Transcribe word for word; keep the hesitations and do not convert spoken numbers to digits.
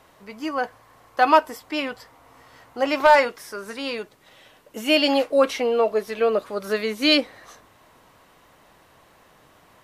Убедила. Томаты спеют, наливаются, зреют. Зелени очень много, зеленых вот завязей.